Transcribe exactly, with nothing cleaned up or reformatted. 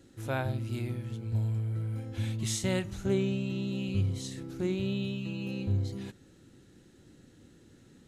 Five years more. You said please, please